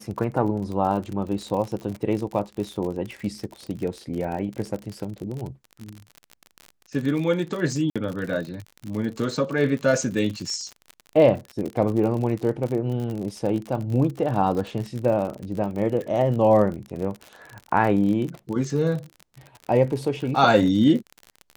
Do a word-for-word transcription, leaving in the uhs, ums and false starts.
cinquenta alunos lá de uma vez só, você tá em três ou quatro pessoas. É difícil você conseguir auxiliar e prestar atenção em todo mundo. Você vira um monitorzinho, na verdade, né? Um monitor só para evitar acidentes. É, você acaba virando um monitor pra ver, hum, isso aí tá muito errado, a chance de dar, de dar merda é enorme, entendeu? Aí, Pois é. aí a pessoa chega e fala, Aí,